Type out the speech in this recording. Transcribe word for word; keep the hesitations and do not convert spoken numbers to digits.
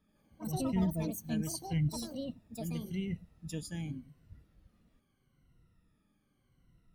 Rescued by, by his friends and the free Joseon.